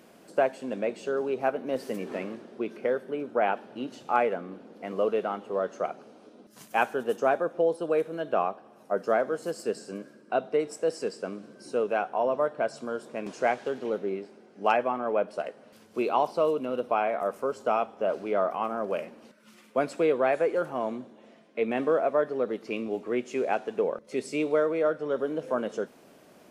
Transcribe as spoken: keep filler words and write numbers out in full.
inspection to make sure we haven't missed anything, we carefully wrap each item and load it onto our truck. After the driver pulls away from the dock, our driver's assistant updates the system so that all of our customers can track their deliveries live on our website. We also notify our first stop that we are on our way. Once we arrive at your home, a member of our delivery team will greet you at the door. To see where we are delivering the furniture,